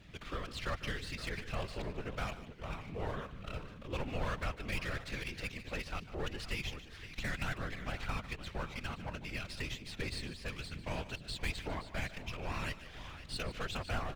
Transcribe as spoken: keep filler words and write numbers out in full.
the crew instructors. He's here to tell us a little bit about uh, more, uh, a little more about the major activity taking place on board the station. Karen Nyberg and Mike Hopkins working on one of the uh, station spacesuits that was involved in the spacewalk back in July. So first off, Alan,